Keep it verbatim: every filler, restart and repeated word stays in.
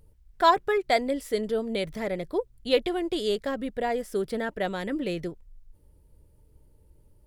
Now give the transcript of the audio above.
Carpal tunnel syndrome నిర్ధారణకు ఎటువంటి ఏకాభిప్రాయ సూచనా ప్రమాణం లేదు.